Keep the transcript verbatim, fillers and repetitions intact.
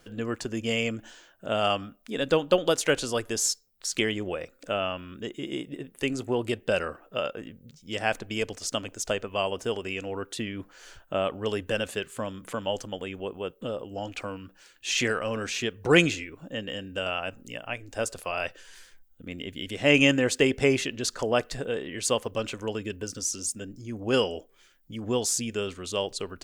newer to the game, um, you know, don't don't let stretches like this scare you away. Um, it, it, things will get better. Uh, you have to be able to stomach this type of volatility in order to uh, really benefit from from ultimately what what uh, long term share ownership brings you. And and uh, yeah, I can testify. I mean, if if you hang in there, stay patient, just collect uh, yourself a bunch of really good businesses, then you will you will see those results over